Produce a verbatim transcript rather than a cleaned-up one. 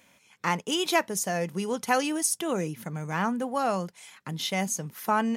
And each episode we will tell you a story from around the world and share some fun